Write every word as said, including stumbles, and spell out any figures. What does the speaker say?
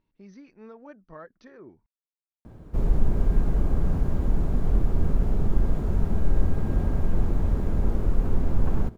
He's eating the wood part, too.